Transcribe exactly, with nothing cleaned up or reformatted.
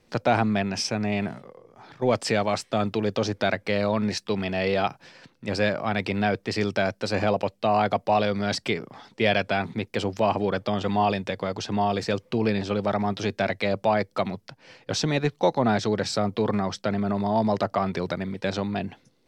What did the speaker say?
tähän mennessä, niin Ruotsia vastaan tuli tosi tärkeä onnistuminen ja, ja se ainakin näytti siltä, että se helpottaa aika paljon myöskin. Tiedetään, mitkä sun vahvuudet on se maalinteko ja kun se maali sieltä tuli, niin se oli varmaan tosi tärkeä paikka, mutta jos sä mietit kokonaisuudessaan turnausta nimenomaan omalta kantilta, niin miten se on mennyt?